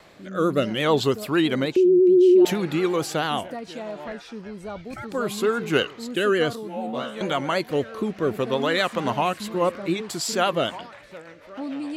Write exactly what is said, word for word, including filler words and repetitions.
Urban nails a three to make two De La Salle. Cooper surges. Darius Mola into Michael Cooper for the layup, and the Hawks go up eight to seven.